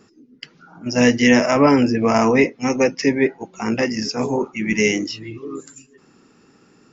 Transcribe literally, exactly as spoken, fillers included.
nzagira abanzi bawe nk'agatebe ukandagizaho ibirenge